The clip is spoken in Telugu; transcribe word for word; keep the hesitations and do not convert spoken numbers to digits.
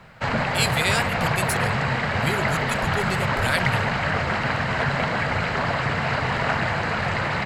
ఈ వ్యయాన్ని తగ్గించడం మీరు గుర్తింపు పొందిన బ్రాండ్ను